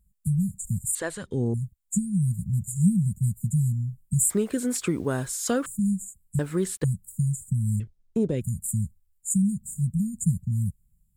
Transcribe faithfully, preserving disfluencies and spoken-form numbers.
Says it all. Sneakers and streetwear so every step. eBay.